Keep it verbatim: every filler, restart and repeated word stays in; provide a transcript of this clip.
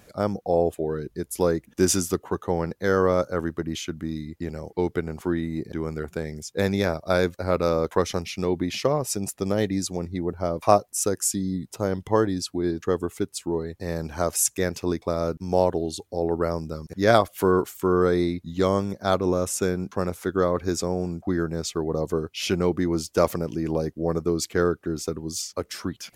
I'm all for it. It's like, this is the Krakoan era. Everybody should be, you know, open and free, doing their things. And yeah, I've had a crush on Shinobi Shaw since the nineties when he would have hot, sexy time parties with Trevor Fitzroy and have scantily clad models all around them. Yeah, for, for a young adolescent trying to figure out his own queerness or whatever, Shinobi was definitely like one of those characters that was a treat.